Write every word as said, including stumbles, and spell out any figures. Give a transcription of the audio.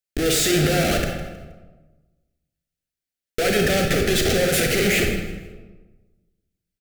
will see God. Why did God put this qualification?